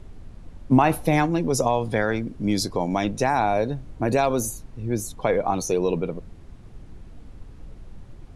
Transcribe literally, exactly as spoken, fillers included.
My family was all very musical. My dad my dad was he was quite honestly a little bit of a